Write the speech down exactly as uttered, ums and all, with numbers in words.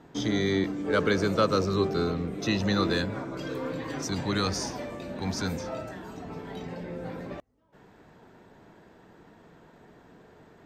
Și reprezentat, ați văzut, în cinci minute. Sunt curios cum sunt.